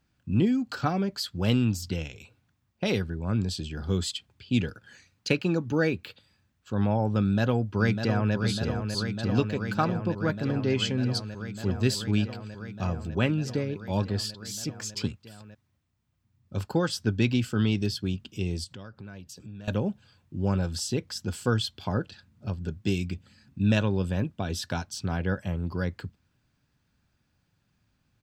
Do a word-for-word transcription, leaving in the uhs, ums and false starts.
New Comics Wednesday. Hey everyone, this is your host, Peter, taking a break from all the metal breakdown metal episodes breakdown, to look at comic book recommendations for this week of Wednesday, August sixteenth. Of course, the biggie for me this week is Dark Knight's Metal, one of six, the first part of the big metal event by Scott Snyder and Greg Capullo.